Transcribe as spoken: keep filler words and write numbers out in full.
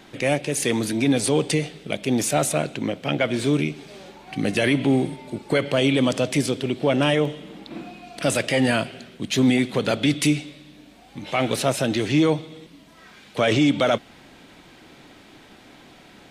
yake sehemu zingine zote, lakini sasa tumepanga vizuri, tumejaribu kukwepa ile matatizo tulikuwa nayo. Sasa Kenya uchumi iko dhabiti, mpango sasa ndio hiyo kwa hii barabara.